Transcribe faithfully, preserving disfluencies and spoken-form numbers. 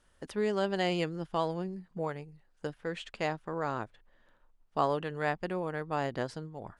At three eleven a m the following morning, the first calf arrived, followed in rapid order by a dozen more.